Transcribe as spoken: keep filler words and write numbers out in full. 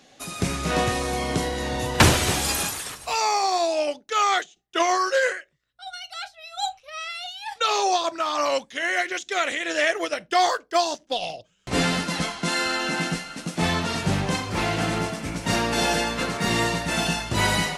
Oh, gosh darn it! Oh my gosh, are you okay? No, I'm not okay. I just got hit in the head with a dart golf ball.